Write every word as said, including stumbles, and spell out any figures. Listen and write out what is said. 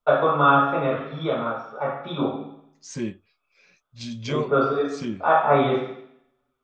está con más energía, más activo. Sí, yo, yo- Entonces, sí. a- ahí es.